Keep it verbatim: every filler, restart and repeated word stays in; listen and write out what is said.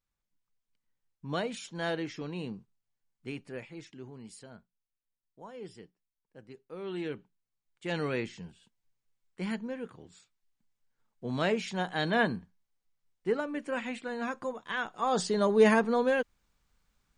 Maishna Rishonim deitrehish lehu nisa. Why is it that the earlier generations, they had miracles? Umayshna anan. How come us, you know, we have no miracle?